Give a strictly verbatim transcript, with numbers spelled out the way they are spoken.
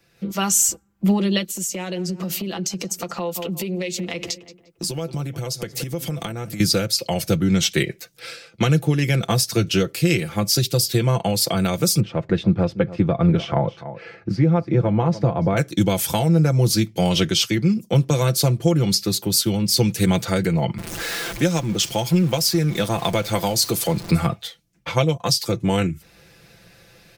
Was wurde letztes Jahr denn super viel an Tickets verkauft und wegen welchem Act? Soweit mal die Perspektive von einer, die selbst auf der Bühne steht. Meine Kollegin Astrid Jürke hat sich das Thema aus einer wissenschaftlichen Perspektive angeschaut. Sie hat ihre Masterarbeit über Frauen in der Musikbranche geschrieben und bereits an Podiumsdiskussionen zum Thema teilgenommen. Wir haben besprochen, was sie in ihrer Arbeit herausgefunden hat. Hallo Astrid, moin.